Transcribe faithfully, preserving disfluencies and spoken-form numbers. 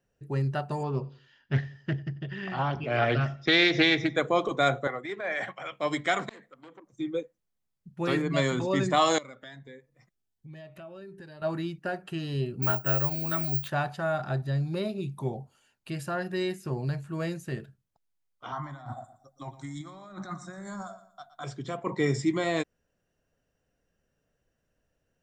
cuenta todo. Ah, Y caray. habla, Sí, sí, sí, te puedo contar, pero dime, para, para ubicarme también, porque sí me, estoy pues de me medio acabo de, despistado de repente. me acabo de enterar ahorita que mataron una muchacha allá en México. ¿Qué sabes de eso? Una influencer. Ah, mira, lo que yo alcancé a, a escuchar, porque sí me